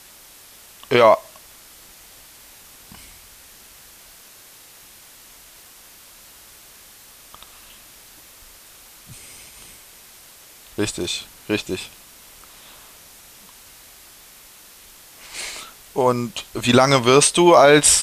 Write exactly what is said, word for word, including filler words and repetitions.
Ja. Richtig, richtig. Und wie lange wirst du als